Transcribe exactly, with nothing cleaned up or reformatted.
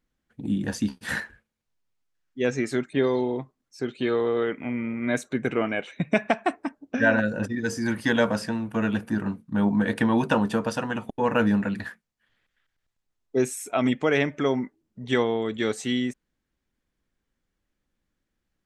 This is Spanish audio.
y así. Y así surgió, surgió un speedrunner. Claro, así, así surgió la pasión por el speedrun. Me, me- es que me gusta mucho pasarme los juegos rápido en realidad. Pues a mí, por ejemplo, yo, yo sí